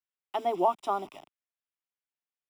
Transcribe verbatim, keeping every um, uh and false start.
and they walked on again.